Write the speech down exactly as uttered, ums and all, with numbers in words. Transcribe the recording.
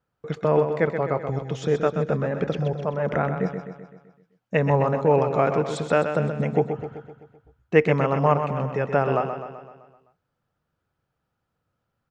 oikeastaan olla kertaakaan puhuttu siitä, että miten meidän pitäisi muuttaa meidän brändiä. Ei me olla niin ollenkaan ajateltu sitä, että nyt niin tekemällä markkinointia tällä